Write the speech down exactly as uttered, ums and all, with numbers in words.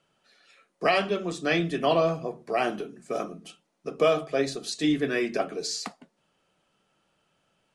Brandon was named in honor of Brandon, Vermont, the birthplace of Stephen A. Douglas.